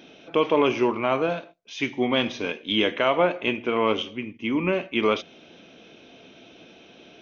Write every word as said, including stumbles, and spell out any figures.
Tota la jornada s'hi comença i acaba entre les vint-i-una i les